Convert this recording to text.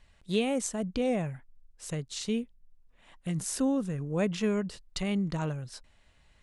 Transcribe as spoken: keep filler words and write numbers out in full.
"Yes, I dare," said she, and so they wagered ten dollars.